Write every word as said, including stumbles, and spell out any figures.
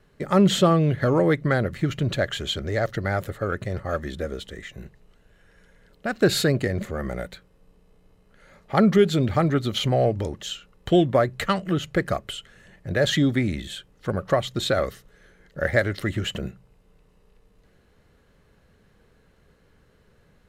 The unsung, heroic men of Houston, Texas, in the aftermath of Hurricane Harvey's devastation. Let this sink in for a minute. Hundreds and hundreds of small boats, pulled by countless pickups and S U Vs from across the South, are headed for Houston.